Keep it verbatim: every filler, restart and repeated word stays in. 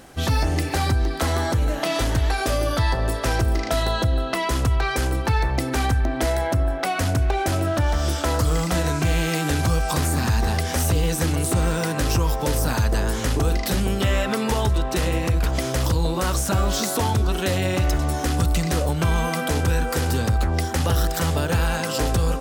Салшы соңғы рет өткенді ұмыту бір күдік бақытқа барар жол